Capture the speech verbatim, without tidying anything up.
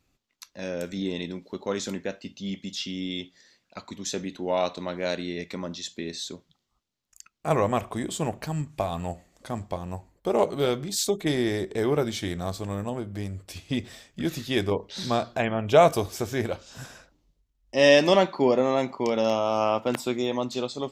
eh, vieni, dunque quali sono i piatti tipici a cui tu sei abituato magari e che mangi spesso? Allora, Marco, io sono campano, campano, però eh, visto che è ora di cena, sono le nove e venti, io ti chiedo, ma hai mangiato stasera? Eh, non ancora, non ancora, penso che mangerò solo